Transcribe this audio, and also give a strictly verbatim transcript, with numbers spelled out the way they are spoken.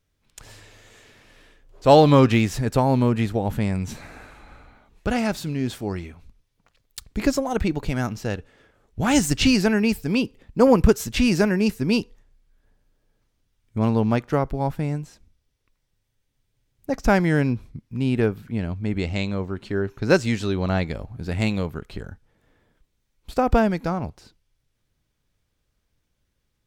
It's all emojis. It's all emojis, wall fans. But I have some news for you. Because a lot of people came out and said, why is the cheese underneath the meat? No one puts the cheese underneath the meat. You want a little mic drop, wall fans? Next time you're in need of, you know, maybe a hangover cure, because that's usually when I go, is a hangover cure. Stop by a McDonald's.